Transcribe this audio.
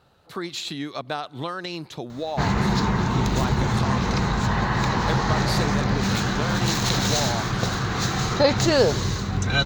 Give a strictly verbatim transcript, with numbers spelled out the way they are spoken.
preach to you about learning to walk like a conqueror. Everybody say that with me. Learning to walk. Who too?